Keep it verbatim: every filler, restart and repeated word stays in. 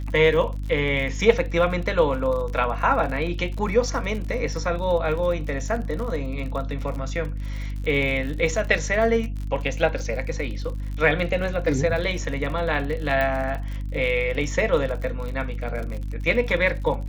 Pero eh, sí, efectivamente lo, lo trabajaban ahí, que curiosamente, eso es algo, algo interesante, ¿no? De, en cuanto a información. Eh, esa tercera ley, porque es la tercera que se hizo, realmente no es la tercera sí. ley, se le llama la, la eh, ley cero de la termodinámica realmente. Tiene que ver con